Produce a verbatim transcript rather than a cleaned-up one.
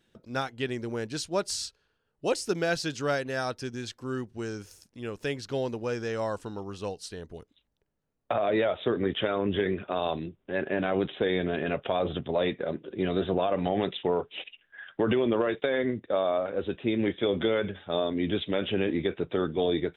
not getting the win. Just what's what's the message right now to this group with, you know, things going the way they are from a result standpoint? Uh, yeah, certainly challenging, um, and, and I would say in a, in a positive light. Um, you know, there's a lot of moments where we're doing the right thing. Uh, as a team, we feel good. Um, you just mentioned it. You get the third goal, you get